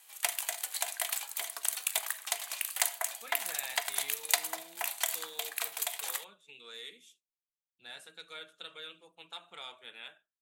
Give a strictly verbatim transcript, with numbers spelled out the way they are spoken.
Pois é, eu sou professor de inglês, né? Só que agora eu tô trabalhando por conta própria, né?